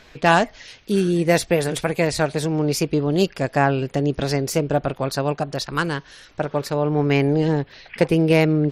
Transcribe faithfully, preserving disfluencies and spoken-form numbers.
i després, doncs, perquè Sort és un municipi bonic que cal tenir present sempre per qualsevol cap de setmana, per qualsevol moment eh, que tinguem